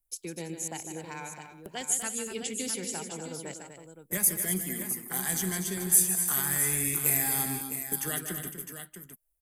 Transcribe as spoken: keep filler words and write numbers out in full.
students that you have. Let's have you introduce yourself a little bit. Yeah, so thank you. Uh, as you mentioned, I am the director of the director of